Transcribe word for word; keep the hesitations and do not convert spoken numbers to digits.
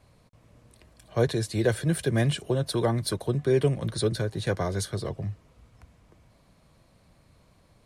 Heute ist jeder fünfte Mensch ohne Zugang zu Grundbildung und gesundheitlicher Basisversorgung.